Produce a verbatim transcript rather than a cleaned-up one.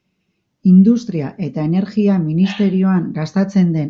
Industria eta Energia ministerioan gastatzen den